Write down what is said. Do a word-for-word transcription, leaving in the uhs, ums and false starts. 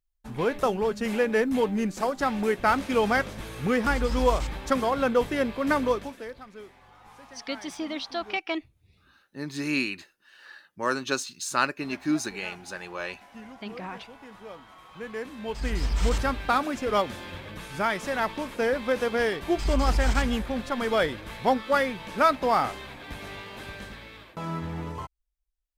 Với tổng lộ trình lên đến một nghìn sáu trăm mười tám ki lô mét, mười hai đội đua, trong đó lần đầu tiên có năm đội quốc tế tham dự. It's good to see they're still kicking. Indeed. More than just Sonic and Yakuza games anyway. Thank God. Lên đến một tỷ một trăm tám mươi triệu đồng. Giải xe đạp quốc tế vê tê vê Cúp Tôn Hoa Sen hai nghìn không trăm mười bảy, vòng quay lan tỏa.